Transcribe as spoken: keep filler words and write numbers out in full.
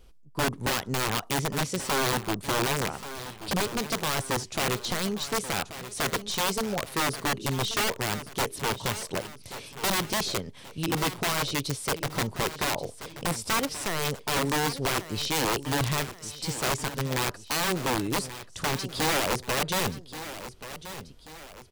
good right now isn't necessarily good for the long run. Commitment devices try to change this up so that choosing what feels good in the short run gets more costly. In addition, it requires you to set a concrete goal. Instead of saying, I'll lose weight this year, you have to say something like, I'll lose twenty kilos by June.